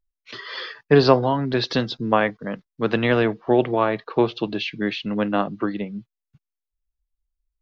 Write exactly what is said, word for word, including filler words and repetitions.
It is a long-distance migrant with a nearly worldwide coastal distribution when not breeding.